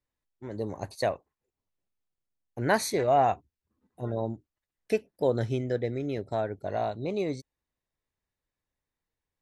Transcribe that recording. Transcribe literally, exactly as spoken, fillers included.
まあでも飽きちゃう。なしは、あの、結構の頻度でメニュー変わるから、メニュー自